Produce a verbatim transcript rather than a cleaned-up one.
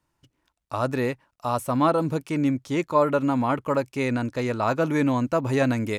ಆದ್ರೆ ಆ ಸಮಾರಂಭಕ್ಕೆ ನಿಮ್ ಕೇಕ್ ಆರ್ಡರ್ನ ಮಾಡ್ಕೊಡಕ್ಕೆ ನನ್ ಕೈಯಲ್ಲಾಗಲ್ವೇನೋ ಅಂತ ಭಯ ನಂಗೆ.